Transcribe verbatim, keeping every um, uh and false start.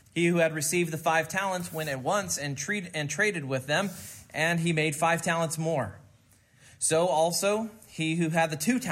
He who had received the five talents went at once and, treat, and traded with them, and he made five talents more. So also he who had the two talents